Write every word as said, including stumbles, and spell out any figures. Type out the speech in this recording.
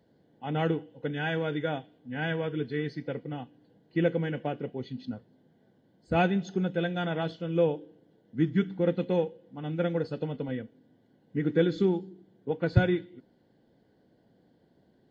ఆనాడు ఒక న్యాయవాదిగా న్యాయవాదుల జేఏసీ తరపున కీలకమైన పాత్ర పోషించినారు. సాధించుకున్న తెలంగాణ రాష్ట్రంలో విద్యుత్ కొరతతో మనందరం కూడా సతమతమయ్యాం. మీకు తెలుసు, ఒక్కసారి